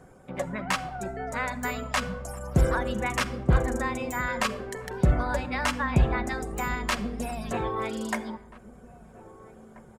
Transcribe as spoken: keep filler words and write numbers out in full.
Every time I keep all these rappers who talk about it on me. Boy, nobody got no style. Yeah, yeah, yeah.